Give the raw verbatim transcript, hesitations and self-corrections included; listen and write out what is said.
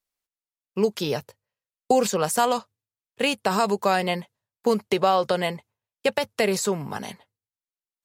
Lukijat Ursula Salo, Riitta Havukainen, Puntti Valtonen ja Petteri Summanen.